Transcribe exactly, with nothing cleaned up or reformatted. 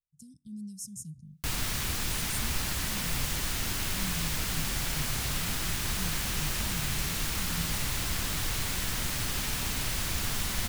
en mille neuf cent cinquante.